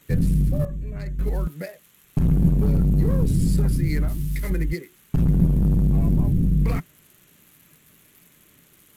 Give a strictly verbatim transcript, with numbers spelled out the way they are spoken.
It's Fortnite Corvette. Well, you're sussy and I'm coming to get it. Um, I'm black.